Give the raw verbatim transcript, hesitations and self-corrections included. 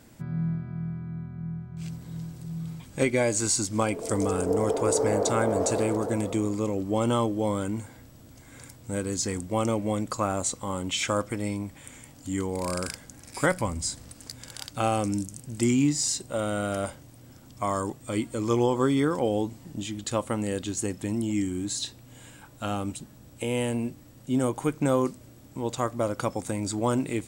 Hey guys, this is Mike from uh, Northwest Mannheim, and today we're going to do a little one oh one. That is a one oh one class on sharpening your crampons. Um, these uh, are a, a little over a year old. As you can tell from the edges, they've been used. Um, and you know, a quick note, we'll talk about a couple things. One, if